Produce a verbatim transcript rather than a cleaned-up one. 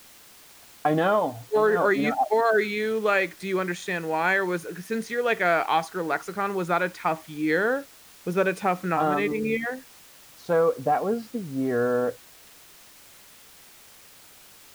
I know, I Or know, are you you know, I or are you, like do you understand why, or was since you're like a Oscar lexicon, was that a tough year? Was that a tough nominating Um, year? so that was the year